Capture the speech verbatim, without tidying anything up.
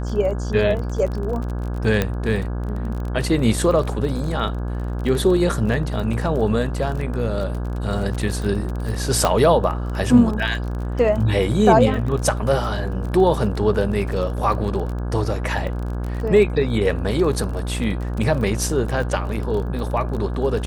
解解解读。对对，而且你说到土的营养，有时候也很难讲。你看我们家那个呃，就是是芍药吧，还是牡丹？嗯、对，每一年都长得很多很多的那个花骨朵都在开。那个也没有怎么去，你看每一次它长了以后，那个花骨朵多的